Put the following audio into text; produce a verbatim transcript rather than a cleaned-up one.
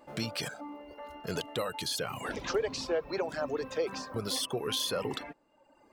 beacon in the darkest hour. The critics said we don't have what it takes. When the score is settled,